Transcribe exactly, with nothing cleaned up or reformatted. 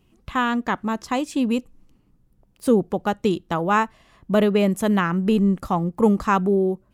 ทางกลับมาใช้ชีวิตสู่ปกติแต่ว่าบริเวณสนามบินของกรุงคาบู